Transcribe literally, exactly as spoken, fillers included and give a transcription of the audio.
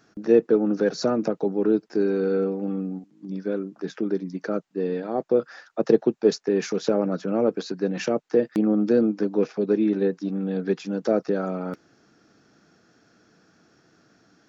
De pe un versant a coborât un nivel destul de ridicat de apă, a trecut peste șoseaua națională, peste D N șapte, inundând gospodăriile din vecinătatea